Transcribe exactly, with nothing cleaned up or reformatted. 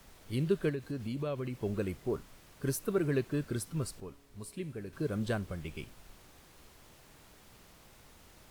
இந்துக்களுக்கு தீபாவளி பொங்கலைப் போல், கிறிஸ்தவர்களுக்கு கிறிஸ்துமஸ் போல், முஸ்லிம்களுக்கு ரம்ஜான் பண்டிகை.